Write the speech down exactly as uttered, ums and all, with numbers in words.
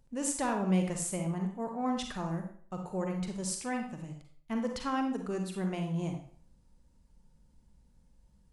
This dye will make a salmon or orange color according to the strength of it and the time the goods remain in.